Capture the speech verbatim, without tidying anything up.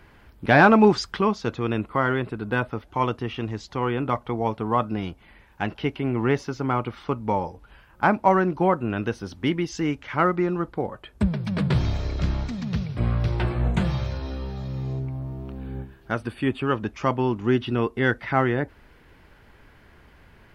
Guyana moves closer to an inquiry into the death of politician-historian Doctor Walter Rodney and kicking racism out of football. I'm Oren Gordon, and this is B B C Caribbean Report. As the future of the troubled regional air carrier